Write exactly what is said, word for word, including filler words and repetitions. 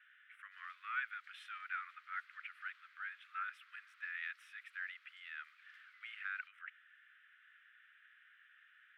From our live episode out on the back porch of Franklin Bridge last Wednesday at six thirty p m, we had over